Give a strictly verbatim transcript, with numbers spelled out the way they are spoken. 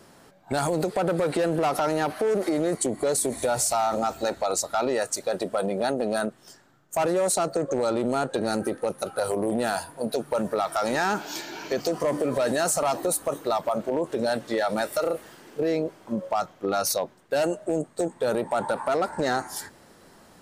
Nah, untuk pada bagian belakangnya pun ini juga sudah sangat lebar sekali ya jika dibandingkan dengan Vario seratus dua puluh lima dengan tipe terdahulunya. Untuk ban belakangnya itu profil bannya seratus per delapan puluh dengan diameter ring empat belas sob. Dan untuk daripada peleknya